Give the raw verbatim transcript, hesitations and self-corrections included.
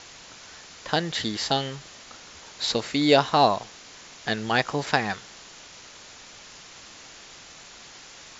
Tan Che Sang, Sophia Hull, and Michael Pham.